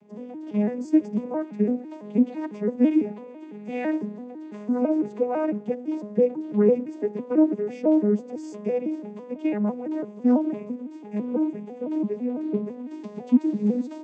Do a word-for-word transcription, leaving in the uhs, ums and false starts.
And sixty-four two can capture video. And pros go out and get these big rigs that they put over their shoulders to steady the camera when they're filming and moving, filming video and moving, that you can use